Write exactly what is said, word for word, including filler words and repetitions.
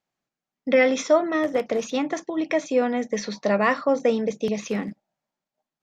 Realizó más de trescientas publicaciones de sus trabajos de investigación.